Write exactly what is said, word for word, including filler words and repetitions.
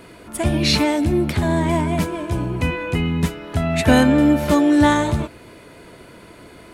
在盛开，春风来。